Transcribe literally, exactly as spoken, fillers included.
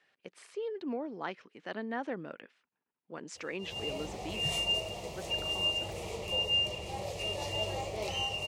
it seemed more likely that another motive, one strangely Elizabethan, was the cause of it.